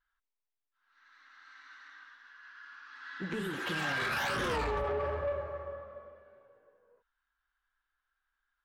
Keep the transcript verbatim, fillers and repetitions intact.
Beacon.